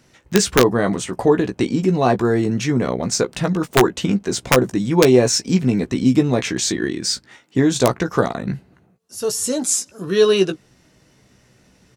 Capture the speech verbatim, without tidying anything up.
This program was recorded at the Egan Library in Juneau on September fourteenth as part of the U A S Evening at the Egan Lecture Series. Here's Doctor Krein. So since really the